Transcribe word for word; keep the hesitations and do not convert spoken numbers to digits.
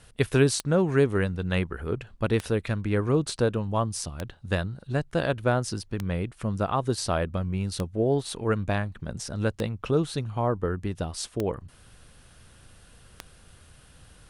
If there is no river in the neighborhood, but if there can be a roadstead on one side, then let the advances be made from the other side by means of walls or embankments, and let the enclosing harbor be thus formed.